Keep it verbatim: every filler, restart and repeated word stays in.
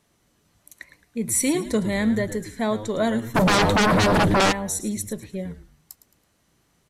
It seemed to him that it fell to earth about one hundred miles east of here.